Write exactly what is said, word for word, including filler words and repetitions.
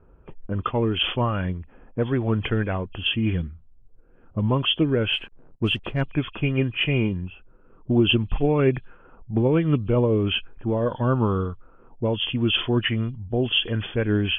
and colors flying, everyone turned out to see him. Amongst the rest was a captive king in chains, who was employed blowing the bellows to our armorer whilst he was forging bolts and fetters